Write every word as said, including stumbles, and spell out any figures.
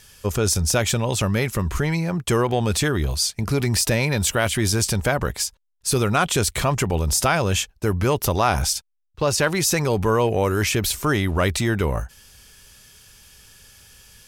Sofas and sectionals are made from premium, durable materials, including stain and scratch-resistant fabrics. So they're not just comfortable and stylish, they're built to last. Plus, every single Burrow order ships free right to your door.